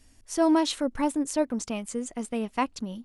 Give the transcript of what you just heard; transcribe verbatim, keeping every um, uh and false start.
So much for present circumstances as they affect me.